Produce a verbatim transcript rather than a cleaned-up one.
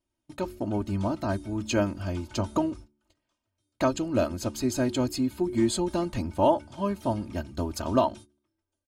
急服務電話大故障係作工。教宗良十四世再次呼籲蘇丹停火，開放人道走廊。